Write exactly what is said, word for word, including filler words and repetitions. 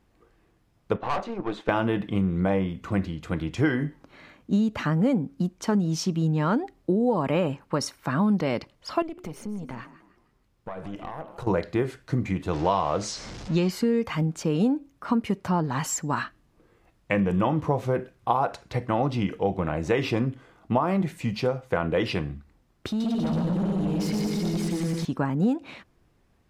The party was founded in May twenty twenty-two. 이 당은 이천이십이 년 오월에 was founded, 설립됐습니다. By the art collective Computer Lars. 예술 단체인 Computer Lars와 and the non-profit art technology organization Mind Future Foundation. 비영리 예술 기관인